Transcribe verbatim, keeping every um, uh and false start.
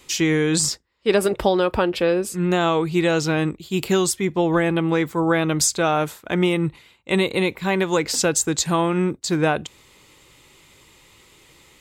shoes. He doesn't pull no punches. No, he doesn't. He kills people randomly for random stuff. I mean, and it, and it kind of like sets the tone to that.